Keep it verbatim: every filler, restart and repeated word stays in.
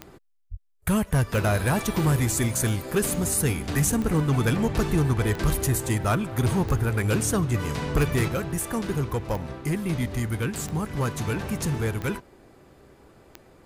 കാട്ടാക്കട രാജകുമാരി സിൽക്സിൽ Christmas sale December ഒന്ന് മുതൽ മുപ്പത്തിയൊന്ന് വരെ പർച്ചേസ് ചെയ്താൽ ഗൃഹോപകരണങ്ങൾ സൗജന്യം. പ്രത്യേക ഡിസ്കൗണ്ടുകൾക്കൊപ്പം L E D ടിവികൾ, smart വാച്ചുകൾ, kitchen വെയറുകൾ